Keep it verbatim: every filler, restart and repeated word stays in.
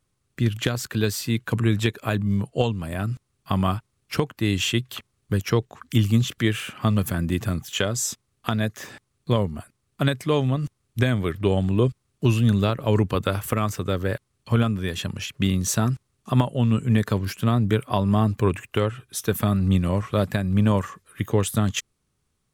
bir caz klasiği kabul edilecek albümü olmayan ama çok değişik ve çok ilginç bir hanımefendiyi tanıtacağız. Annette Loveman. Annette Loveman, Denver doğumlu, uzun yıllar Avrupa'da, Fransa'da ve Hollanda'da yaşamış bir insan. Ama onu üne kavuşturan bir Alman prodüktör Stefan Minor. Zaten Minor Records'tan